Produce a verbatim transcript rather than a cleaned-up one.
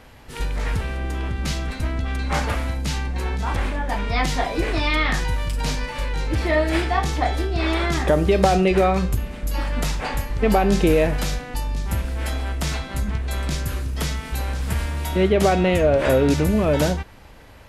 Bác làm nha sĩ nha. Kỹ sư bác sĩ nha. Cầm trái banh đi con. Cái banh kìa. Chơi trái banh đi. Ừ, ừ đúng rồi đó.